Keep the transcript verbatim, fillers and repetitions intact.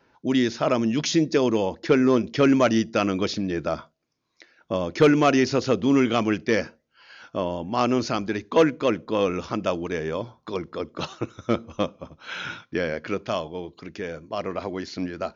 우리 사람은 육신적으로 결론, 결말이 있다는 것입니다. 어, 결말이 있어서 눈을 감을 때 어, 많은 사람들이 껄껄껄 한다고 그래요. 껄껄껄. 예, 그렇다고 그렇게 말을 하고 있습니다.